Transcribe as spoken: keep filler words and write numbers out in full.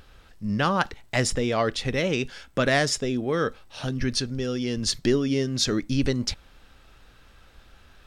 not as they are today, but as they were hundreds of millions, billions, or even